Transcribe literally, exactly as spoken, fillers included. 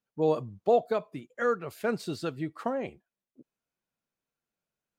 will bulk up the air defenses of Ukraine.